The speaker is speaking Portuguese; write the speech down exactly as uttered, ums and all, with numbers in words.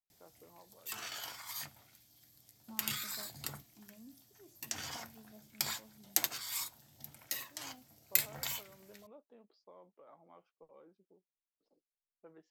Café roubado. Nossa, tá bem difícil essa vida assim na corrida. Não, só, só não demanda tempo só pra arrumar os códigos. Pra ver se